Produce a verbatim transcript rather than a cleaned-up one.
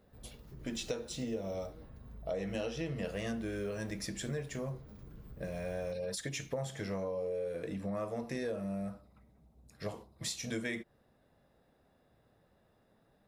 petit à petit à, à émerger, mais rien de rien d'exceptionnel, tu vois. Euh, est-ce que tu penses que genre euh, ils vont inventer un genre si tu devais